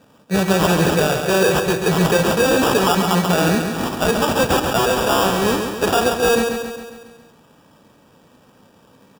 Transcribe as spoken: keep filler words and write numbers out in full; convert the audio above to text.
Ja, das ist ja, das ist das Schönste machen können. Also ich muss das alles sagen, das alles